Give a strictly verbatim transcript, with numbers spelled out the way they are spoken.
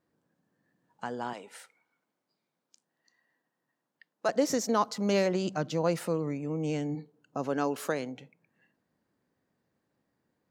alive. But this is not merely a joyful reunion of an old friend.